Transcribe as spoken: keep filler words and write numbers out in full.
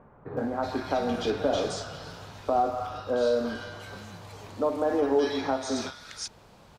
and you have to challenge yourself. But um, not many horses have been